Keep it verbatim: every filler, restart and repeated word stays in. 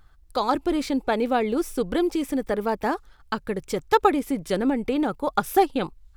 Corporation పనివాళ్ళు శుభ్రం చేసిన తర్వాత అక్కడ చెత్త పడేసే జనమంటే నాకు అసహ్యం.